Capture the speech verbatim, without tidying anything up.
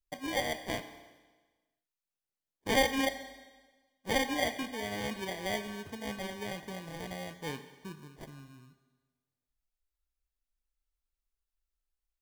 tidak lagi senang dalam yang senang yang